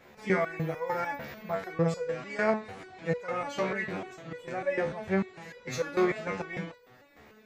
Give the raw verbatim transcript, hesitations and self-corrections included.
en la hora más calurosa del día y estar a la sombra, y vigilar la almacén y sobre todo vigilar también